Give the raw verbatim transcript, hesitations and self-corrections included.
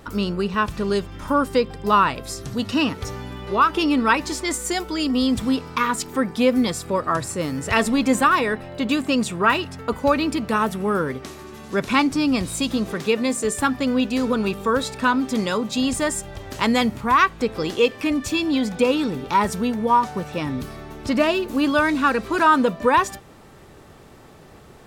I mean, we have to live perfect lives. We can't. Walking in righteousness simply means we ask forgiveness for our sins as we desire to do things right according to God's Word. Repenting and seeking forgiveness is something we do when we first come to know Jesus, and then practically it continues daily as we walk with Him. Today, we learn how to put on the breast